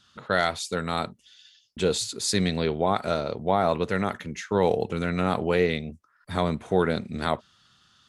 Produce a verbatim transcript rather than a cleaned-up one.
crass. They're not just seemingly wi- uh, wild, but they're not controlled, and they're not weighing how important and how